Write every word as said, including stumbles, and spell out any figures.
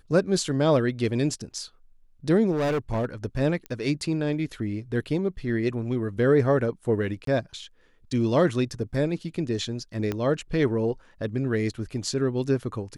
Let Mister Mallory give an instance. During the latter part of the Panic of eighteen ninety-three, there came a period when we were very hard up for ready cash, due largely to the panicky conditions, and a large payroll had been raised with considerable difficulty.